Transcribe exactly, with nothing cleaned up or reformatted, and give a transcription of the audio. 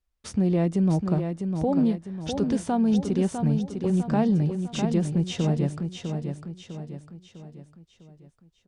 грустно или одиноко, помни, что ты самый интересный, уникальный, чудесный человек.